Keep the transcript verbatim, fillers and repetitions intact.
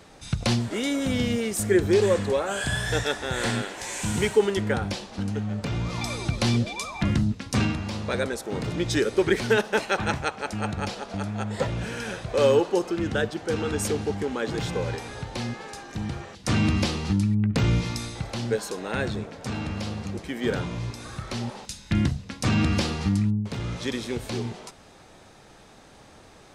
E escrever ou atuar? Me comunicar. Pagar minhas contas. Mentira, tô brincando. A oportunidade de permanecer um pouquinho mais na história. Personagem, o que virá? Dirigir um filme.